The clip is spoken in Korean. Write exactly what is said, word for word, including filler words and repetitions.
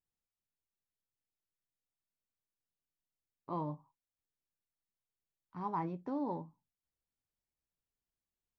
어. 아, 많이 또?